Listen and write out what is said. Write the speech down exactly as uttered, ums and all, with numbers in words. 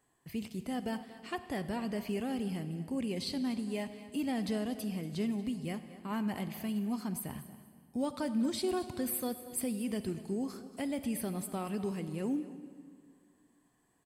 في الكتابة حتى بعد فرارها من كوريا الشمالية إلى جارتها الجنوبية عام ألفين وخمسة. وقد نشرت قصة سيدة الكوخ التي سنستعرضها اليوم